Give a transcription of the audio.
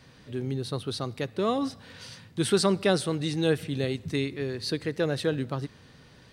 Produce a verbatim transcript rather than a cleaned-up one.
de mille neuf cent soixante-quatorze. De soixante-quinze à soixante-dix-neuf, il a été euh, secrétaire national du Parti